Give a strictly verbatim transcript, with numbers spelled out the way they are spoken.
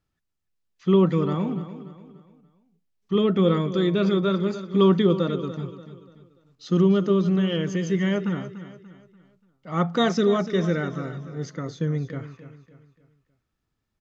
Float हो रहा हूँ, फ्लोट हो रहा हूँ, तो इधर से उधर बस फ्लोट ही होता रहता था। शुरू में तो उसने ऐसे ही सिखाया था। आपका शुरुआत कैसे रहा था इसका, स्विमिंग का?